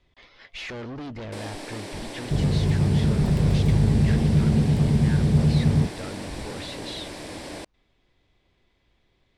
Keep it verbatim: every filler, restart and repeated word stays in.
Shortly thereafter, Dietrich's troops were forced to retreat from Vienna by some of the armed forces.